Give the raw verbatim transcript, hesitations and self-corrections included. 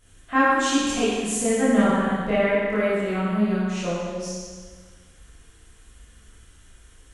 How could she take the silver number and bear it bravely on her young shoulders?